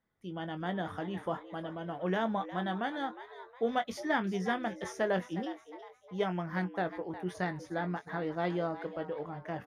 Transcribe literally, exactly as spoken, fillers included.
di mana-mana khalifah, mana-mana ulama, mana-mana umat Islam di zaman as-salaf ini yang menghantar perutusan selamat hari raya kepada orang kafir.